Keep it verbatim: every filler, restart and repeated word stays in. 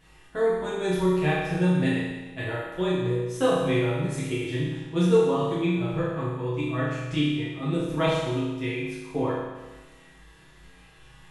Her appointments were kept to the minute, and her appointment, self-made on this occasion, was the welcoming of her uncle the Archdeacon on the threshold of Dane's court.